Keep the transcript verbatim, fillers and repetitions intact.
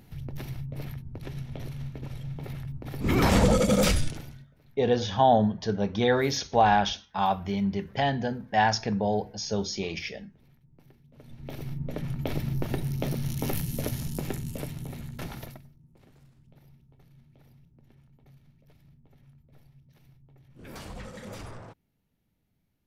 It is home to the Gary Splash of the Independent Basketball Association.